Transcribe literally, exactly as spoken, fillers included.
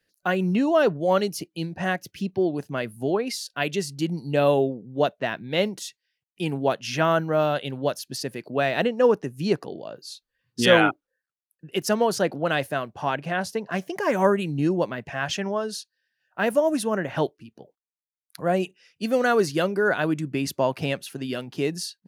I knew I wanted to impact people with my voice. I just didn't know what that meant, in what genre, in what specific way. I didn't know what the vehicle was. So yeah. It's almost like when I found podcasting, I think I already knew what my passion was. I've always wanted to help people, right? Even when I was younger, I would do baseball camps for the young kids.